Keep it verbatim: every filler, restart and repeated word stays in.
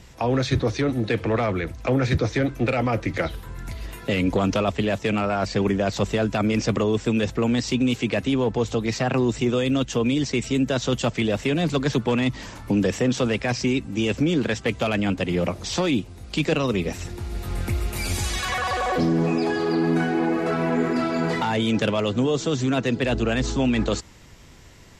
A una situación deplorable, a una situación dramática. En cuanto a la afiliación a la Seguridad Social, también se produce un desplome significativo, puesto que se ha reducido en ocho mil seiscientas ocho afiliaciones, lo que supone un descenso de casi diez mil respecto al año anterior. Soy Quique Rodríguez. Hay intervalos nubosos y una temperatura en estos momentos